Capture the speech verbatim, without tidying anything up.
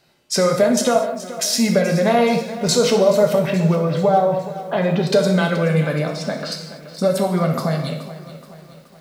So if n star C better than A, the social welfare function will as well, and it just doesn't matter what anybody else thinks. So that's what we want to claim here.